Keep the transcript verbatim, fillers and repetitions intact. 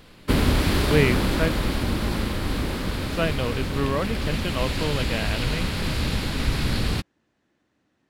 Wait, side, side note, is Rurouni Kenshin also like an anime?